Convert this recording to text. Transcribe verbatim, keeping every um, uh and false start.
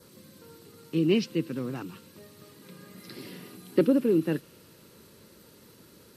en este programa. ¿Te puedo preguntar